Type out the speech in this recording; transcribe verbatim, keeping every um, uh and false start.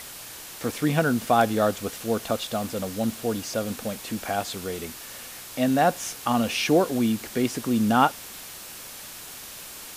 for three hundred five yards with four touchdowns and a one forty-seven point two passer rating. And that's on a short week, basically not